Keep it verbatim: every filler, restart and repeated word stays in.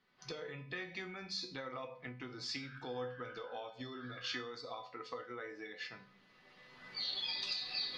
The integuments develop into the seed coat when the ovule matures after fertilization.